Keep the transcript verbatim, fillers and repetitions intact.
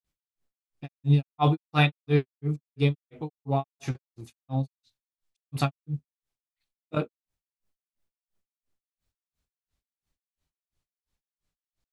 And, you know, I'll be playing other games like Overwatch or Finals sometimes. But